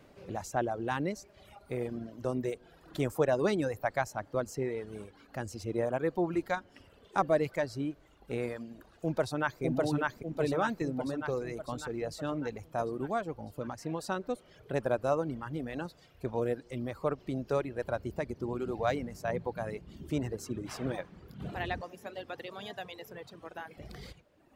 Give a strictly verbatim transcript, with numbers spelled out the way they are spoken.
la Sala Blanes, eh, donde quien fuera dueño de esta casa, actual sede de Cancillería de la República, aparezca allí eh, un personaje, un personaje muy, un relevante de un momento de consolidación del Estado uruguayo, como fue Máximo Santos, retratado ni más ni menos que por el, el mejor pintor y retratista que tuvo el Uruguay en esa época de fines del siglo diecinueve. Para la Comisión del Patrimonio también es un hecho importante.